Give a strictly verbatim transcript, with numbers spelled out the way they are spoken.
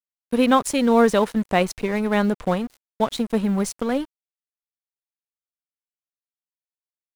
Could he not see Nora's elfin face peering around the point, watching for him wistfully?